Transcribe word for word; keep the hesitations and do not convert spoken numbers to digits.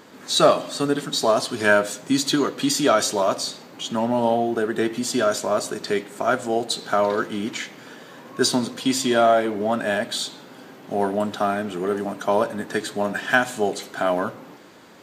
So, some of the different slots we have, these two are P C I slots, just normal old everyday P C I slots. They take five volts of power each. This one's a P C I one X, or one times, or whatever you want to call it, and it takes one and a half volts of power.